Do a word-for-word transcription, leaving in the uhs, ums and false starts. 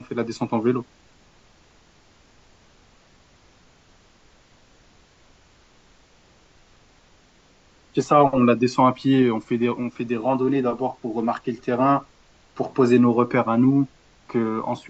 fait la descente en vélo. C'est ça, on la descend à pied, on fait des, on fait des randonnées d'abord pour remarquer le terrain, pour poser nos repères à nous, que ensuite